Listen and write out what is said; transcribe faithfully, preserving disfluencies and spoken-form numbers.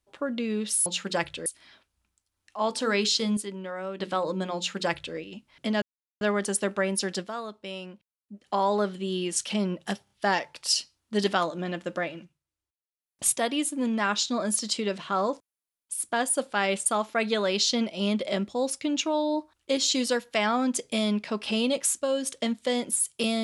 produce trajectories, alterations in neurodevelopmental trajectory. In other words, as their brains are developing, all of these can affect the development of the brain. Studies in the National Institute of Health specify self-regulation and impulse control issues are found in cocaine-exposed infants and